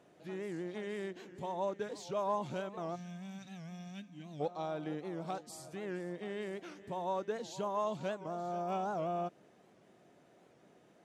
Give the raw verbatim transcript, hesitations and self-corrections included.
پادشاه من یا علی هستی پادشاه من.